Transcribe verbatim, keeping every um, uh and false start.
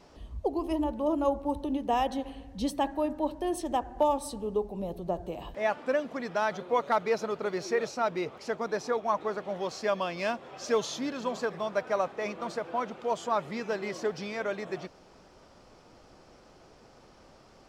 O governador, na oportunidade, destacou a importância da posse do documento da terra. É a tranquilidade, pôr a cabeça no travesseiro e saber que se acontecer alguma coisa com você amanhã, seus filhos vão ser donos daquela terra, então você pode pôr sua vida ali, seu dinheiro ali dedicado.